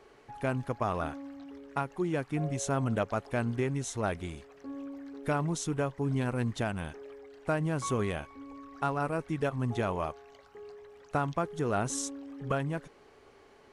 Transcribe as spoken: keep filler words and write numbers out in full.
Kan kepala. Aku yakin bisa mendapatkan Dennis lagi. Kamu sudah punya rencana? Tanya Zoya. Alara tidak menjawab. Tampak jelas, banyak